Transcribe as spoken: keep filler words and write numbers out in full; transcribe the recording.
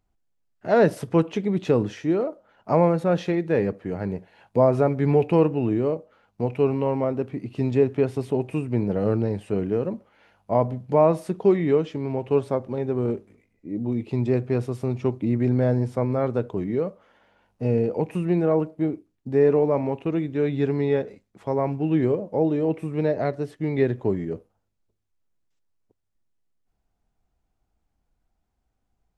Evet, spotçu gibi çalışıyor ama mesela şey de yapıyor, hani bazen bir motor buluyor. Motorun normalde pi- ikinci el piyasası otuz bin lira örneğin söylüyorum. Abi bazısı koyuyor, şimdi motor satmayı da böyle bu ikinci el piyasasını çok iyi bilmeyen insanlar da koyuyor. Ee, otuz bin liralık bir değeri olan motoru gidiyor yirmiye falan buluyor, alıyor, otuz bine ertesi gün geri koyuyor.